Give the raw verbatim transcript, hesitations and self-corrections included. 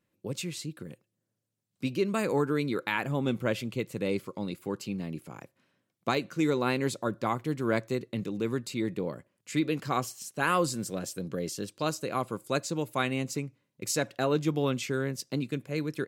What's your secret? Begin by ordering your at-home impression kit today for only fourteen ninety-five dollars. Bite Clear aligners are doctor-directed and delivered to your door. Treatment costs thousands less than braces, plus they offer flexible financing, accept eligible insurance, and you can pay with your